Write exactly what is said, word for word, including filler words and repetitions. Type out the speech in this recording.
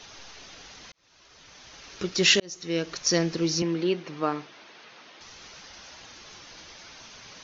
Путешествие к центру Земли два.